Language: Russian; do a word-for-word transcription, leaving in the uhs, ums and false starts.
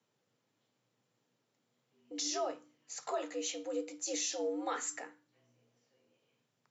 джой сколько еще будет идти шоу маска